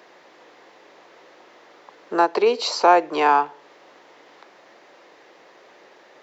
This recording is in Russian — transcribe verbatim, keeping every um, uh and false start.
на три часа дня